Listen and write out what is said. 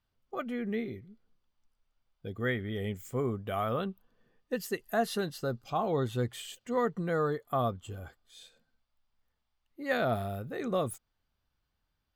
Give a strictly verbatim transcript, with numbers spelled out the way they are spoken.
What do you need?" "The gravy ain't food, darling. It's the essence that powers extraordinary objects." "Yeah, they love